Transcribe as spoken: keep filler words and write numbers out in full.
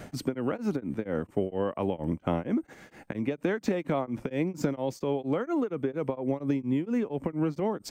has been a resident there for a long time and get their take on things and also learn a little bit about one of the newly opened resorts